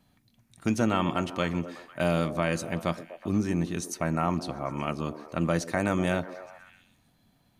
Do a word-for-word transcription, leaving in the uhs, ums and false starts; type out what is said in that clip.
Künstlernamen ansprechen, äh, weil es einfach unsinnig ist, zwei Namen zu haben. Also dann weiß keiner mehr,